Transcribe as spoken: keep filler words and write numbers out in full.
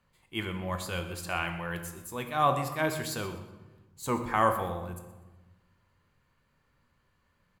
even more so this time, where it's it's like, oh, these guys are so so powerful. It's